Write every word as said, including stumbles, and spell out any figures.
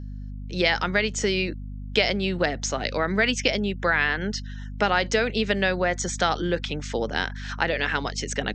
yeah, I'm ready to get a new website, or I'm ready to get a new brand, but I don't even know where to start looking for that. I don't know how much it's going to